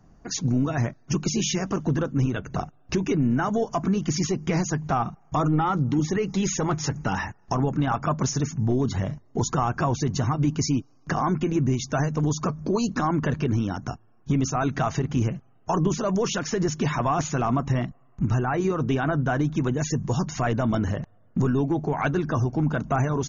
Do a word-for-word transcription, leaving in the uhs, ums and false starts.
गूंगा है जो किसी शय पर कुदरत नहीं रखता, क्योंकि ना वो अपनी किसी से कह सकता और ना दूसरे की समझ सकता है, और वो अपने आका पर सिर्फ बोझ है। उसका आका उसे जहां भी किसी काम के लिए भेजता है तो वो उसका कोई काम करके नहीं आता। ये मिसाल काफिर की है। और दूसरा वो शख्स है जिसके हवास सलामत है, भलाई और दयानतदारी की वजह से बहुत फायदा मंद है। वो लोगों को अदल का हुक्म करता है और